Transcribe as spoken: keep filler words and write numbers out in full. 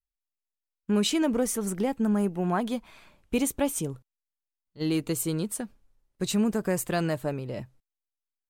Мужчина бросил взгляд на мои бумаги, переспросил. «Лита Синица? Почему такая странная фамилия?»